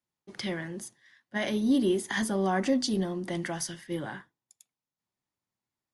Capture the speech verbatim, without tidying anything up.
dipterans, but "Aedes" has a larger genome than "Drosophila".